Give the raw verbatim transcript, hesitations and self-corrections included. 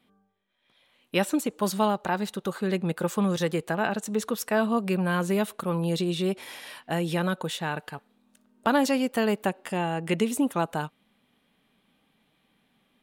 Já jsem si pozvala právě v tuto chvíli k mikrofonu ředitele arcibiskupského gymnázia v Kroměříži Jana Košárka. Pane řediteli, tak kdy vznikla ta